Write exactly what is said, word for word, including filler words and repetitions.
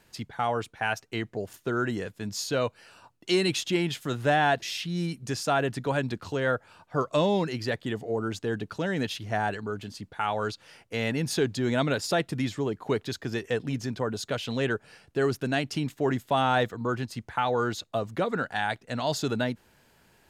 powers past April thirtieth. And so in exchange for that, she decided to go ahead and declare her own executive orders there, declaring that she had emergency powers. And in so doing, and I'm going to cite to these really quick just because it, it leads into our discussion later, there was the nineteen forty-five Emergency Powers of Governor Act and also the nineteen